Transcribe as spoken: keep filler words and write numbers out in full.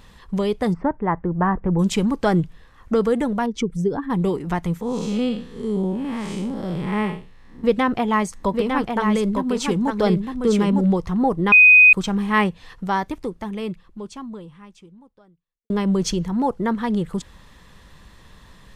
với tần suất là từ ba tới bốn chuyến một tuần. Đối với đường bay trục giữa Hà Nội và thành phố Hồ Chí Minh, Vietnam Airlines có kế hoạch tăng lên năm mươi chuyến một tuần từ ngày mùng một tháng một năm hai nghìn không trăm hai mươi hai và tiếp tục tăng lên một trăm mười hai chuyến một tuần từ ngày mười chín tháng một năm hai nghìn không trăm hai mươi hai.